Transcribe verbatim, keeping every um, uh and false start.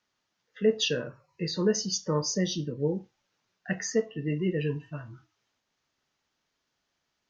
Fletcher et son assistant Sajid Rowe acceptent d'aider la jeune femme.